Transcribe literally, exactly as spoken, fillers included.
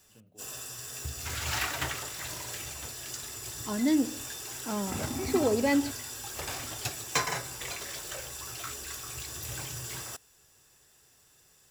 正过。哦，那你，哦，但是我一般。